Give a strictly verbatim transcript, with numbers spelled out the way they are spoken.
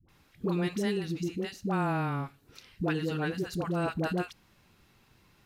Comencen les visites per les jornades d'esport adaptat als